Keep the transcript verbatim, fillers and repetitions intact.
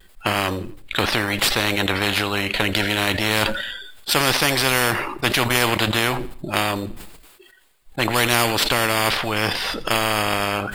um, go through each thing individually, kind of give you an idea. Some of the things that are that you'll be able to do. Um, I think right now we'll start off with uh,